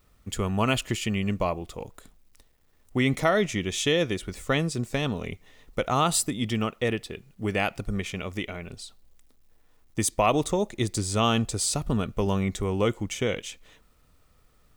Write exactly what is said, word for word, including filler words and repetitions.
to a Monash Christian Union Bible Talk. We encourage you to share this with friends and family, but ask that you do not edit it without the permission of the owners. This Bible Talk is designed to supplement belonging to a local church,